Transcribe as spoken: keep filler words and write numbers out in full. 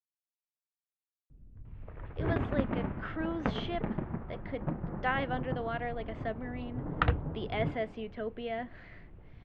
It was like a cruise ship that could dive under the water like a submarine. The S S Utopia.